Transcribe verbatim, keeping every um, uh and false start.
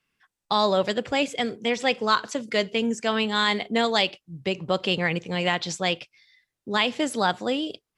all over the place. And there's like lots of good things going on. No like big booking or anything like that. Just like life is lovely.